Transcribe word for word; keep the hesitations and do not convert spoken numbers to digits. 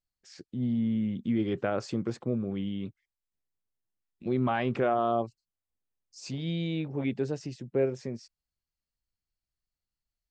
S- Y, y Vegeta siempre es como muy, muy Minecraft. Sí, jueguitos así súper sencillos.